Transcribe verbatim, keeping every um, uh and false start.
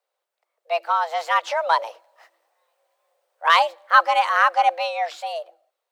because it's not your money, right? How can it, how can it be your seed?